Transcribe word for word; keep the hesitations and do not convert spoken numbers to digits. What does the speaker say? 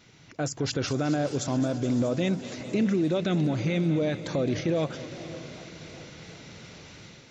از کشته شدن اسامه بن لادن، این رویداد مهم و تاریخی را